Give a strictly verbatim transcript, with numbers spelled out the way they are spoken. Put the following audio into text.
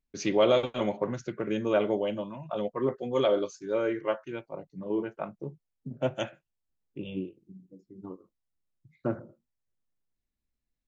pues igual a lo mejor me estoy perdiendo de algo bueno, ¿no? A lo mejor le pongo la velocidad ahí rápida para que no dure tanto. Y, y así no.